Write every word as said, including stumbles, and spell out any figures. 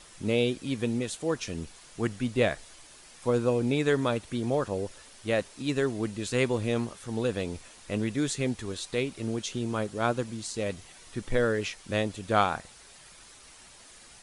nay, even misfortune, would be death. For though neither might be mortal, yet either would disable him from living, and reduce him to a state in which he might rather be said to perish than to die.